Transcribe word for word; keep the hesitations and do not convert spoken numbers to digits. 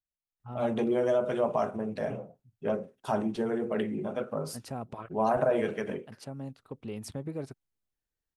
हाँ। दिल्ली वगैरह पे जो अपार्टमेंट है या खाली जगह जो पड़ी हुई है ना तेरे पास, अच्छा, वहां अपार्टमेंट। ट्राई करके देख। अच्छा, मैं इसको प्लेन्स में भी कर सकता